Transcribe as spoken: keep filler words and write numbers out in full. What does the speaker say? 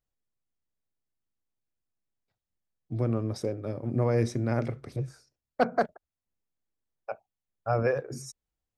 Bueno, no sé, no, no voy a decir nada al respecto. A ver.